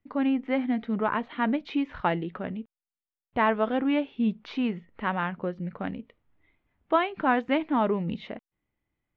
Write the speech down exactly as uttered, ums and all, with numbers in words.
کنید ذهنتون رو از همه چیز خالی کنید. در واقع روی هیچ چیز تمرکز میکنید. با این کار ذهن آروم میشه.